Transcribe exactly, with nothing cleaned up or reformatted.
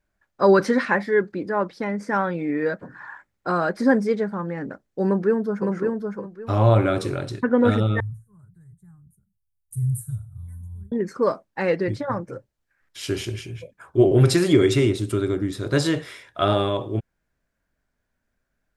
呃，我其实还是比较偏向于呃计算机这方面的，我们不用做手术，哦，了解了解，它更多是监嗯，监测哦，预测，哎，对，这样子。是是是是，我我们其实有一些也是做这个绿色，但是呃，我